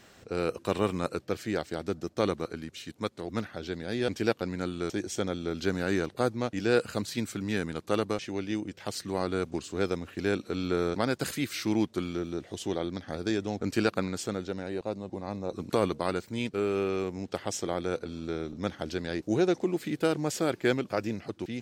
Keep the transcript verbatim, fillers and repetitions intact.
قررنا الترفيع في عدد الطلبة اللي باش يتمتعوا منحة جامعية انطلاقا من السنة الجامعية القادمة إلى خمسين بالمئة من الطلبة باش يوليوا يتحصلوا على بورس، وهذا من خلال معناها تخفيف شروط الحصول على المنحة هذه. دونك انطلاقا من السنة الجامعية القادمة يكون عندنا طالب على اثنين متحصل على المنحة الجامعية، وهذا كله في إطار مسار كامل قاعدين نحطوا فيه